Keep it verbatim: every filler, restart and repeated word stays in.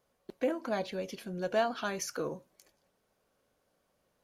Bill graduated from LaBelle High School.